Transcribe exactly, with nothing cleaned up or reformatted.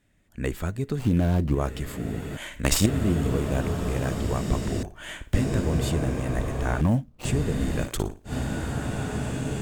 na ibangĩtwo ciĩna rangi wa kĩbuu na ciĩ thĩinĩ wa ithandũkũ rĩa rangi wa purple. Pentagon ciĩna mĩena ĩtano, ciothe nĩ ithatũ.